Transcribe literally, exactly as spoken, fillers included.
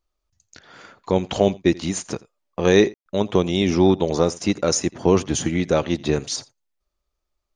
Comme trompettiste, Ray Anthony joue dans un style assez proche de celui d'Harry James.